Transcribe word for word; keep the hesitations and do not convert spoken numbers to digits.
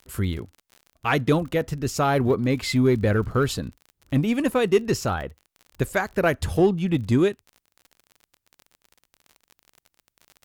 for you. I don't get to decide what makes you a better person. And even if I did decide, the fact that I told you to do it